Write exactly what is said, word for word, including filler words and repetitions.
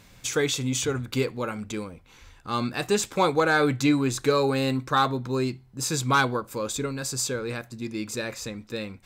illustration, you sort of get what I'm doing. Um, at this point, what I would do is go in probably, this is my workflow, so you don't necessarily have to do the exact same thing.